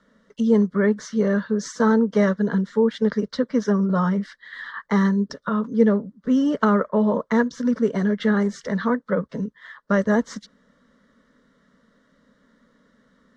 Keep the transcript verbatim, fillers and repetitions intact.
Ian Briggs here, whose son Gavin unfortunately took his own life. And, um, you know, we are all absolutely energized and heartbroken by that situation.